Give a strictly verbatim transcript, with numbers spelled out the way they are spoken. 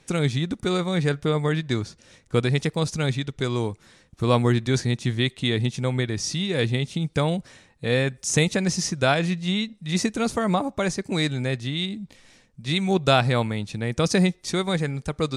constrangido pelo evangelho, pelo amor de Deus. Quando a gente é constrangido pelo, pelo amor de Deus, que a gente vê que a gente não merecia, a gente então é, sente a necessidade de, de se transformar para parecer com ele, né? De, de mudar realmente, né? Então, se, a gente, se o evangelho não está produzindo